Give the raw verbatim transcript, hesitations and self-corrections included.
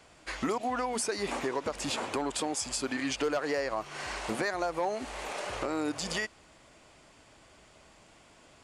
Le rouleau, ça y est, est reparti dans l'autre sens. Il se dirige de l'arrière vers l'avant. Euh, Didier